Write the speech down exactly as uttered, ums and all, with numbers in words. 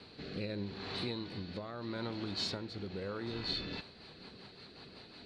And in environmentally sensitive areas,